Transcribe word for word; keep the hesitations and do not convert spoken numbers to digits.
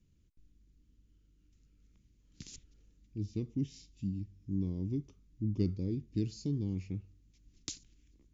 запусти навык угадай персонажа